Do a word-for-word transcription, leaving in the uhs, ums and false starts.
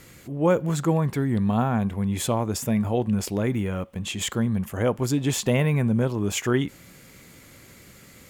What was going through your mind when you saw this thing holding this lady up and she's screaming for help? Was it just standing in the middle of the street?